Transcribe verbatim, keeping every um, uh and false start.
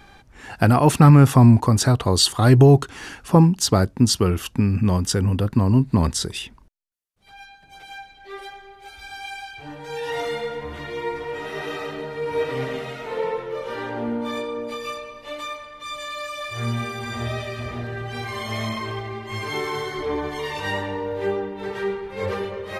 Eine Aufnahme vom Konzerthaus Freiburg vom zweiten zwölften neunzehnhundertneunundneunzig.